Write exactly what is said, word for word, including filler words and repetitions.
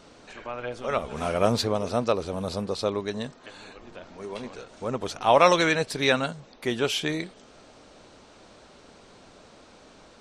Su padre es bueno, una gran Semana Santa, la Semana Santa sanluqueña. Es muy bonita. Muy bonita. Bueno, pues ahora lo que viene es Triana, que yo sí...